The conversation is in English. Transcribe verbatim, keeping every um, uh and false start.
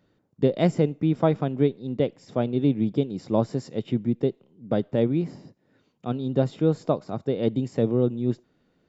the S and P five hundred Index finally regained its losses attributed by tariffs on industrial stocks after adding several news